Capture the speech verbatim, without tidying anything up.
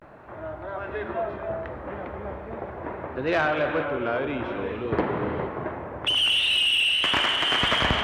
Tendría que haberle puesto un ladrillo, boludo.